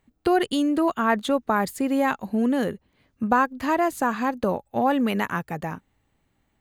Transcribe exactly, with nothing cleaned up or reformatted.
ᱩᱛᱛᱚᱨ ᱤᱱᱫᱳᱼᱟᱨᱡᱚ ᱯᱟᱹᱨᱥᱤ ᱨᱮᱭᱟᱜ ᱦᱩᱱᱟᱹᱨ ᱵᱟᱜᱫᱷᱟᱨᱟ ᱥᱟᱦᱟᱨ ᱫᱚ ᱚᱞ ᱢᱮᱱᱟᱜ ᱟᱠᱟᱫᱟ ᱾